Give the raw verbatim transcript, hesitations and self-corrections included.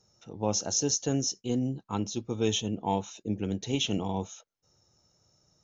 was assistance in and supervision of implementation of